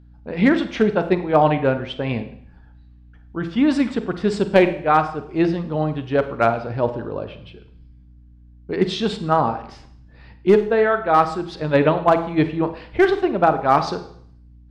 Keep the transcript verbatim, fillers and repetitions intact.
Here's a truth I think we all need to understand. Refusing to participate in gossip isn't going to jeopardize a healthy relationship. It's just not. If they are gossips and they don't like you, if you don't... Here's the thing about a gossip.